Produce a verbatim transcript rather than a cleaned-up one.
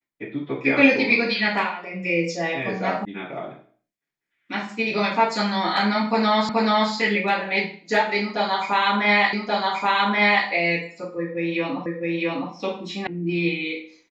È tutto Che è quello tipico di bianco. Natale invece, con Esatto, di Natale. ma sì, come faccio a, no- a non conos- conoscerli? Guarda, mi è già venuta una fame, venuta una fame e purtroppo poi io, non- poi io non so cucinare, quindi